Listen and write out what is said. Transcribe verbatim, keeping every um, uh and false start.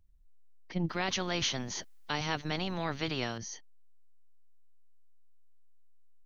Congratulations, I have many more videos.